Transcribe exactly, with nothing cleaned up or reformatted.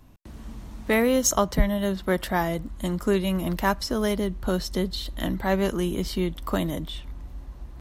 Various alternatives were tried, including encapsulated postage and privately issued coinage.